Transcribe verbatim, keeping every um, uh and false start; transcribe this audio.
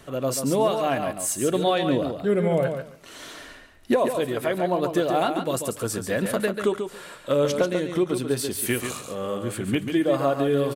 Dat is Noah Reinhardt. Jode moi Noah. Jode moi. Ja, Freddy, fangen wir mal mit dir an. Du warst der Präsident von dem Club. Äh, stell dir den Club ein bisschen vor. Äh, wie viele Mitglieder hat ihr?